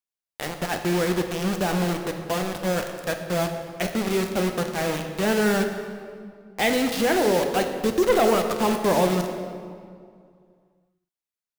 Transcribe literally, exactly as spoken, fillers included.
and that they were able to use that money to fund her, et cetera. I think it is coming for Kylie Jenner. And in general, like, the people that want to come for all these